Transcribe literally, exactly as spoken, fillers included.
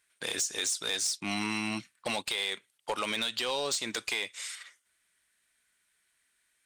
Es, es, es mm, como que, por lo menos yo siento que